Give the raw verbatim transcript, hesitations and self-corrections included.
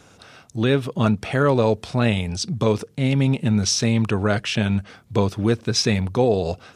live on parallel planes, both aiming in the same direction, both with the same goal,